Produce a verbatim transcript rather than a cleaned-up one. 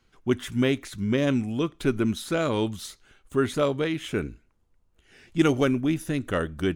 which makes men look to themselves for salvation. You know, when we think our good